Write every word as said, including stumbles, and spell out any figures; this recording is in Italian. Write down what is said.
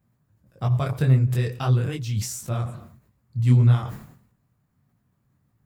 appartenente al regista di una